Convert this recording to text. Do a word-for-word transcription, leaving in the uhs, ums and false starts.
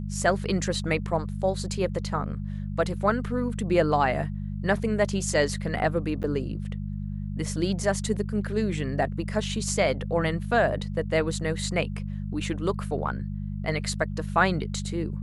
Self-interest may prompt falsity of the tongue, but if one prove to be a liar, nothing that he says can ever be believed. This leads us to the conclusion that because she said or inferred that there was no snake, we should look for one, and expect to find it too.